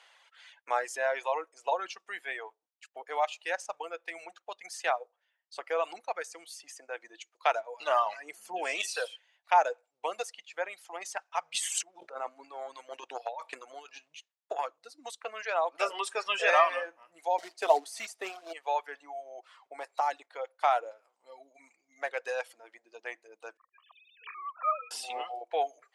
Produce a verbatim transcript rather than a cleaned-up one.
Mas é a Slaughter to Prevail. Tipo, eu acho que essa banda tem muito potencial. Só que ela nunca vai ser um System da vida. Tipo, cara, não, a influência... Difícil. Cara, bandas que tiveram influência absurda no, no, no mundo do rock, no mundo de, de porra, das músicas no geral. Cara. Das músicas no geral, é, né? Envolve, sei lá, o System, envolve ali o, o Metallica, cara, o Megadeth na vida da... da, da Sim. O, pô,